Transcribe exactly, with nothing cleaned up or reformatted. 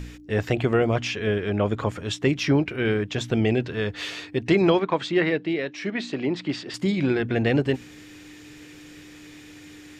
Uh, thank you very much, uh, Novikov. Uh, stay tuned uh, just a minute. Uh, det Novikov siger her, det er typisk Zelenskis stil, blandt andet den